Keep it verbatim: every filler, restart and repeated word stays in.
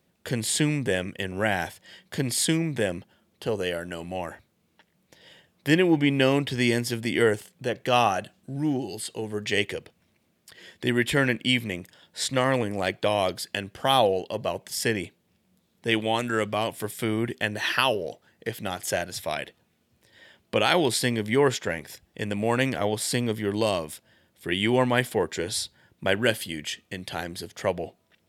consume them in wrath, consume them till they are no more. Then it will be known to the ends of the earth that God rules over Jacob. They return at evening, snarling like dogs, and prowl about the city. They wander about for food and howl if not satisfied. But I will sing of your strength. In the morning I will sing of your love, for you are my fortress, my refuge in times of trouble.